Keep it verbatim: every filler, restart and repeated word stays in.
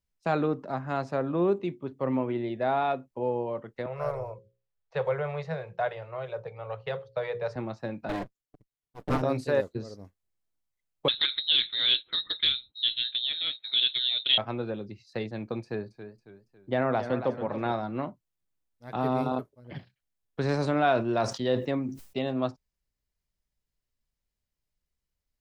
Salud, ajá, salud y pues por movilidad, porque Claro, uno se vuelve muy sedentario, ¿no? Y la tecnología pues todavía te hace más sedentario. totalmente de Entonces, acuerdo. pues trabajando desde los dieciséis, entonces ya no la suelto por nada, ¿no? Ah, qué bien, qué Ah, padre. pues esas son las, las que ya tien- tienen más